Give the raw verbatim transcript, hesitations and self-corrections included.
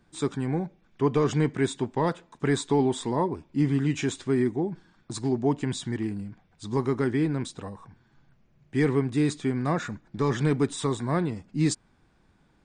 к нему, то должны приступать к престолу славы и величества Его с глубоким смирением, с благоговейным страхом. Первым действием нашим должны быть сознание и